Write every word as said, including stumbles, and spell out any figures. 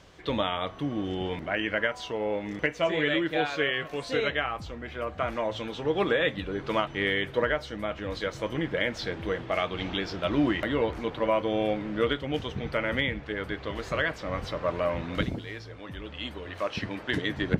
Ma tu, dai ragazzo, pensavo sì, che lui chiaro. fosse, fosse sì. ragazzo, invece in realtà no, sono solo colleghi. Gli ho detto ma eh, il tuo ragazzo immagino sia statunitense e tu hai imparato l'inglese da lui. Ma io l'ho trovato, gli ho detto molto spontaneamente, ho detto questa ragazza non sa parlare un bel inglese, mo glielo dico, gli faccio i complimenti perché